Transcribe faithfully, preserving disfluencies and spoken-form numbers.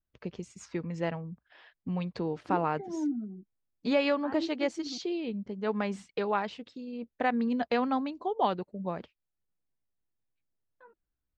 época que esses filmes eram muito falados. Então, E aí eu nunca aí cheguei a assistir, entendeu? Mas eu acho que, pra mim, eu não me incomodo com gore.